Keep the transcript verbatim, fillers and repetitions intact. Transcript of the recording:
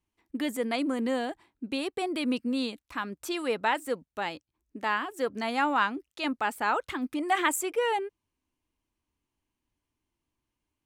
गोजोन्नाय मोनो बे पेन्डेमिकनि थामथि वेबआ जोब्बाय। दा जोबनायाव आं केम्पासआव थांफिननो हासिगोन।